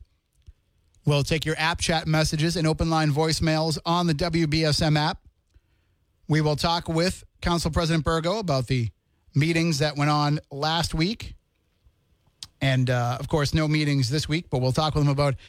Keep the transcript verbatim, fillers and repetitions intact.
We'll take your app chat messages and open line voicemails on the W B S M app. We will talk with Council President Burgo about the meetings that went on last week. And, uh, of course, no meetings this week, but we'll talk with him about